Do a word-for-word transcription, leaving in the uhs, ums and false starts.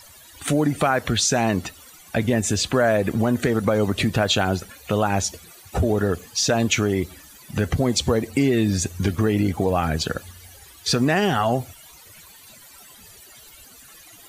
forty-five percent against the spread when favored by over two touchdowns the last quarter century. The point spread is the great equalizer. So now